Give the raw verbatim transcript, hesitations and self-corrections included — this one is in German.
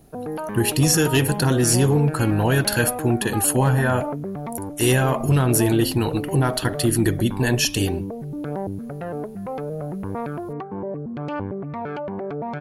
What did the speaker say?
Durch diese Revitalisierung können neue Treffpunkte in vorher eher unansehnlichen und unattraktiven Gebieten entstehen.